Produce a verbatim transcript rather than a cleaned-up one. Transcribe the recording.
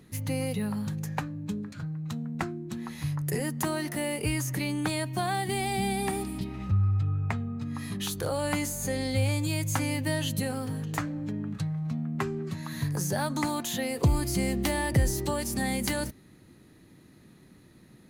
вперед. Ты только искренне поверь, что исцеление тебя ждет. Заблудший у тебя Господь найдет.